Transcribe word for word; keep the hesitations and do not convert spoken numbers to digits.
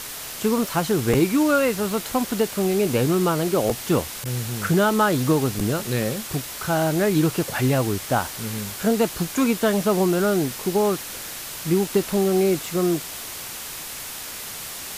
지금 사실 외교에 있어서 트럼프 대통령이 내놓을 만한 게 없죠. 음흠. 그나마 이거거든요. 네. 북한을 이렇게 관리하고 있다. 음흠. 그런데 북쪽 입장에서 보면은 그거 미국 대통령이 지금